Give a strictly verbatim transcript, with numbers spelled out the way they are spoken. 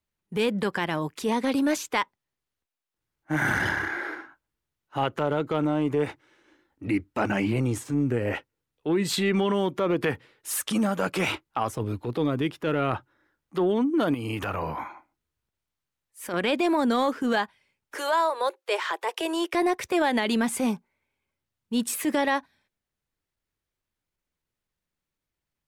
ベッドから起き上がりました。はあ、働かないで立派な家に住んでおいしいものを食べて好きなだけ遊ぶことができたらどんなにいいだろう。それでも農夫はくわを持って畑に行かなくてはなりません。道すがら